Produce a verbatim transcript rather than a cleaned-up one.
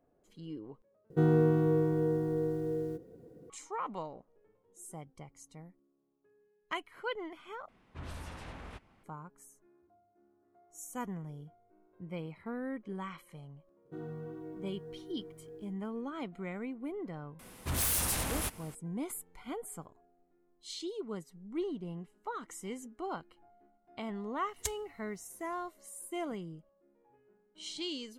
few. Trouble, said Dexter. I couldn't help. Fox. Suddenly, they heard laughing. They peeked in the library window. It was Miss Pencil. She was reading Fox's book and laughing herself silly. She's